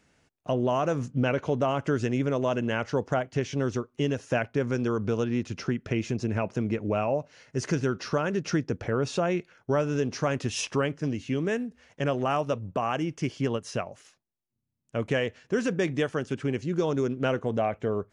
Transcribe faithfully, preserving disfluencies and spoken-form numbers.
a lot of medical doctors and even a lot of natural practitioners are ineffective in their ability to treat patients and help them get well is because they're trying to treat the parasite rather than trying to strengthen the human and allow the body to heal itself. Okay. There's a big difference between if you go into a medical doctor